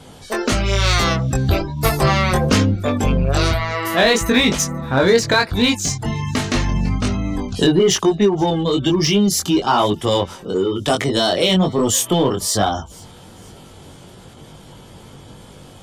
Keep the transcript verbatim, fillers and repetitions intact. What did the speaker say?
Ej, stric, a vieš kak víc? Vieš, kúpil bom družinský auto, takega enoprostorca.